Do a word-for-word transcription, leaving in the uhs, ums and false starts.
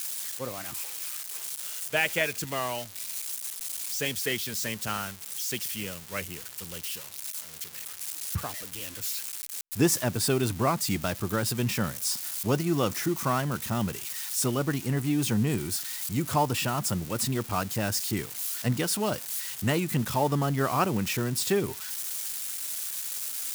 What do I know? Back at it tomorrow. Same station, same time, six p.m. right here, The Lake Show. Propagandist. This episode is brought to you by Progressive Insurance. Whether you love true crime or comedy, celebrity interviews or news, you call the shots on what's in your podcast queue. And guess what? Now you can call them on your auto insurance too